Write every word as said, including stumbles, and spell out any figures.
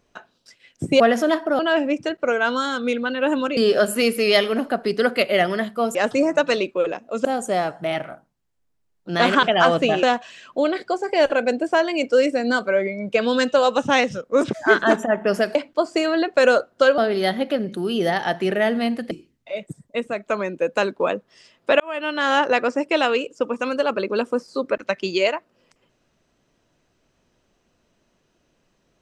Sí, ¿cuáles son las ¿alguna vez viste el programa Mil Maneras de Morir? Sí, o sí, sí, vi algunos capítulos que eran unas cosas, Así es esta película. O sea, o sea, perro, una vaina que la así. O otra. sea, unas cosas que de repente salen y tú dices, no, pero ¿en qué momento va a pasar eso? Ah, exacto, o sea, Es posible, pero todo el mundo... probabilidades de que en tu vida a ti realmente te... Es, exactamente, tal cual. Pero bueno, nada, la cosa es que la vi, supuestamente la película fue súper taquillera.